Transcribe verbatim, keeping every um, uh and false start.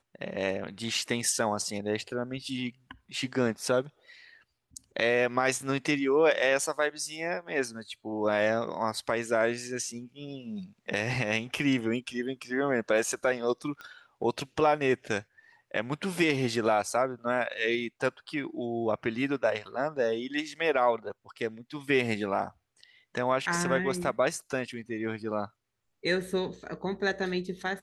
é, de extensão, assim, ele é extremamente gi- gigante, sabe? É, mas no interior é essa vibezinha mesmo, é, tipo, é umas paisagens assim, em- é, é incrível, incrível, incrível mesmo. Parece que você tá em outro, outro planeta. É muito verde lá, sabe? Não é, é- e tanto que o apelido da Irlanda é Ilha Esmeralda, porque é muito verde lá. Então eu acho que você vai gostar Ai, bastante do interior de lá. eu sou fa- completamente